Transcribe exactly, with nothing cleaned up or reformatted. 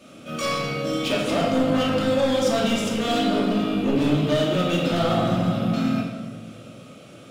Ci ha fatto qualcosa di strano, come un bello a metà.